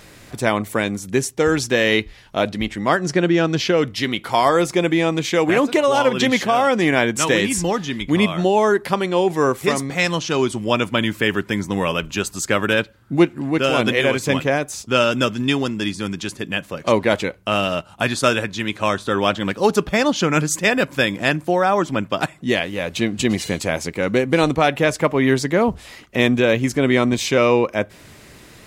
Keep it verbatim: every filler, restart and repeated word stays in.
Patow and Friends this Thursday. Uh, Demetri Martin's going to be on the show. Jimmy Carr is going to be on the show. We That's don't get a, a lot of Jimmy show. Carr in the United no, States. We need more Jimmy Carr. We need more coming over from... His panel show is one of my new favorite things in the world. I've just discovered it. Which, which the, one? The eight out of ten one. Cats? The No, the new one that he's doing that just hit Netflix. Oh, gotcha. Uh, I just saw that it had Jimmy Carr, started watching. I'm like, oh, it's a panel show, not a stand-up thing. And four hours went by. Yeah, yeah. Jim, Jimmy's fantastic. I've uh, been on the podcast a couple of years ago, and uh, he's going to be on this show at...